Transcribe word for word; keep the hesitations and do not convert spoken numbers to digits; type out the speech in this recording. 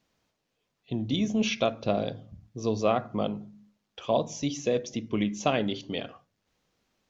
In diesen Stadtteil, so sagt man, traut sich selbst die Polizei nicht mehr.